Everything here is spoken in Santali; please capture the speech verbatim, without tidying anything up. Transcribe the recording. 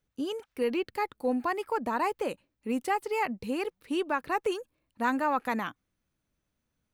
ᱤᱧ ᱠᱨᱮᱰᱤᱴ ᱠᱟᱨᱰ ᱠᱳᱢᱯᱟᱱᱤ ᱠᱚ ᱫᱟᱨᱟᱭᱛᱮ ᱨᱤᱪᱟᱨᱡᱽ ᱨᱮᱭᱟᱜ ᱰᱷᱮᱨ ᱯᱷᱤ ᱵᱟᱠᱷᱨᱟᱛᱮᱧ ᱨᱟᱸᱜᱟᱣ ᱟᱠᱟᱱᱟ ᱾